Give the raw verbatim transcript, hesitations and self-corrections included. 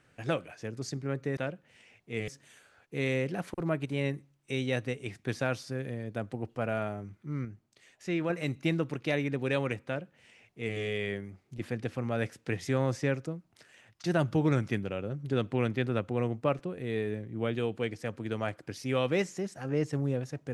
las locas, ¿cierto? Simplemente estar es eh, la forma que tienen ellas de expresarse, eh, tampoco es para... Mm, sí, igual entiendo por qué a alguien le podría molestar, eh, diferentes formas de expresión, ¿cierto? Yo tampoco lo entiendo, la verdad. Yo tampoco lo entiendo, tampoco lo comparto. Eh, igual yo puede que sea un poquito más expresivo a veces, a veces, muy a veces, pero